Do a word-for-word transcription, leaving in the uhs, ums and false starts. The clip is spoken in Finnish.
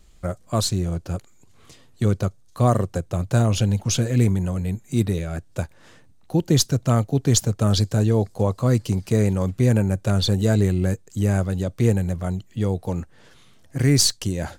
asioita, joita kartetaan. Tämä on se, niin kuin se eliminoinnin idea, että kutistetaan, kutistetaan sitä joukkoa kaikin keinoin, pienennetään sen jäljelle jäävän ja pienenevän joukon riskiä